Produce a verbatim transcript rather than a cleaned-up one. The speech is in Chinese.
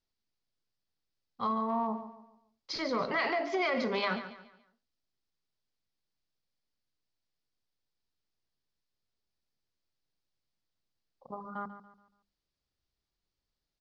哦，这种那那质量怎么样？哇，